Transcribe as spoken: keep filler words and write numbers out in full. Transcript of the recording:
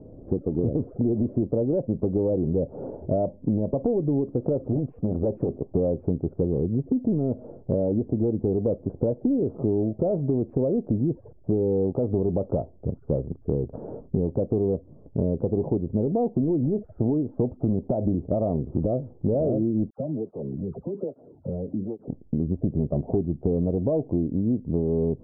в следующей программе поговорим, да. А по поводу вот как раз личных зачетов, то, о чем ты сказал. Действительно, если говорить о рыбацких трофеях, у каждого человека есть, у каждого рыбака, так скажем, человек, которого, который ходит на рыбалку, у него есть свой собственный табель о рангах, да, да, и, и там вот он, не какой-то, идет, действительно там ходит на рыбалку и